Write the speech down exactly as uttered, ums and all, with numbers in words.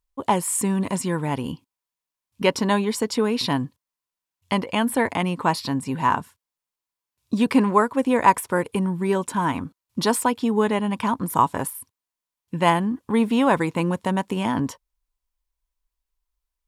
as soon as you're ready. Get to know your situation and answer any questions you have. You can work with your expert in real time, just like you would at an accountant's office. Then review everything with them at the end.